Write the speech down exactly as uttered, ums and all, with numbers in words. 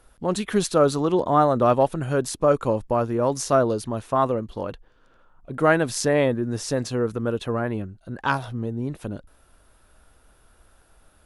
Monte Cristo is a little island I've often heard spoke of by the old sailors my father employed. A grain of sand in the centre of the Mediterranean, an atom in the infinite.